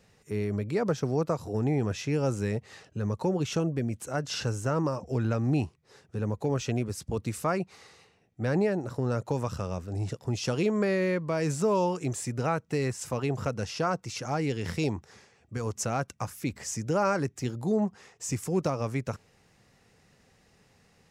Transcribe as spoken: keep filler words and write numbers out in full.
מגיע בשבועות האחרונים עם השיר הזה למקום ראשון במצעד שזם העולמי, ולמקום השני בספוטיפיי. מעניין, אנחנו נעקוב אחריו. אנחנו נשארים uh, באזור עם סדרת uh, ספרים חדשה, תשעה ירחים, בהוצאת אפיק. סדרה לתרגום ספרות ערבית.